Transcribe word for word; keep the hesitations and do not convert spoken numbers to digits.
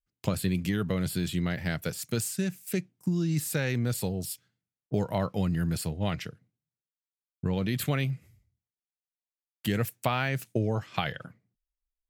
plus any gear bonuses you might have that specifically say missiles or are on your missile launcher. Roll a d twenty. Get a five or higher.